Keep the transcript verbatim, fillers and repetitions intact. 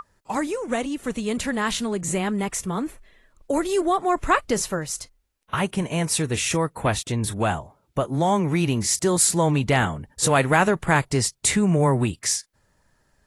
Are you ready for the international exam next month? Or do you want more practice first? I can answer the short questions well, but long readings still slow me down, so I'd rather practice two more weeks.